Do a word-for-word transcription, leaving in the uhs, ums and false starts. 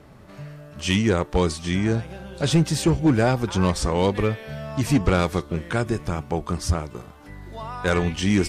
Dia após dia, a gente se orgulhava de nossa obra e vibrava com cada etapa alcançada. Eram dias